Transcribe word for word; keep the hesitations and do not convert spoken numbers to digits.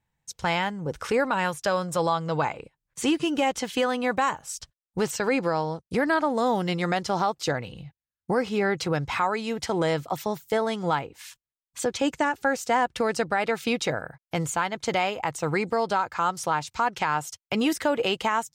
plan with clear milestones along the way, so you can get to feeling your best. With Cerebral, you're not alone in your mental health journey. We're here to empower you to live a fulfilling life. So take that first step towards a brighter future and sign up today at Cerebral.com slash podcast and use code ACAST